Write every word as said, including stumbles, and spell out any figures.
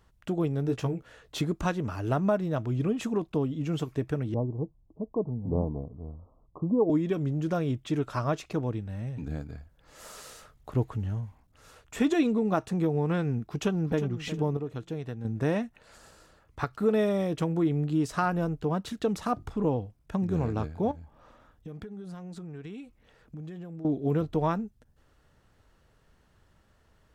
두고 있는데 정, 지급하지 말란 말이냐 뭐 이런 식으로 또 이준석 대표는 이야기를 했, 했거든요. 네네. 네. 그게 오히려 민주당의 입지를 강화시켜버리네. 네네. 그렇군요. 최저임금 같은 경우는 구천백육십 원으로 결정이 됐는데 박근혜 정부 임기 사 년 동안 칠 점 사 퍼센트 평균 네네. 올랐고 연평균 상승률이 문재인 정부 오 년 동안